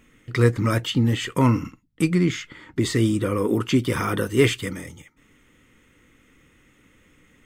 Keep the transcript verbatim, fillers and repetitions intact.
let mladší než on, i když by se jí dalo určitě hádat ještě méně.